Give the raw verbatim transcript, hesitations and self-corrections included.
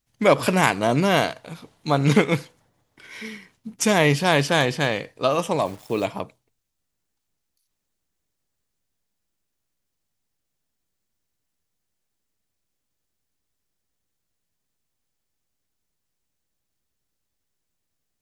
แบบขนาดนั้นน่ะมันใช่ใช่ใช่ใช่แล้วสำหรับคุณล่ะครับ